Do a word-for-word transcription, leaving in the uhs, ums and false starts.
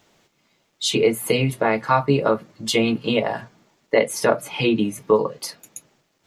She is saved by a copy of "Jane Eyre" that stops Hades' bullet.